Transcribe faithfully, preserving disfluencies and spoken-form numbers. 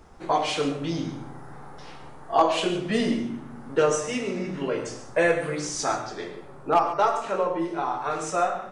Option B. Option B. Does he leave late every Saturday? Now that cannot be our answer.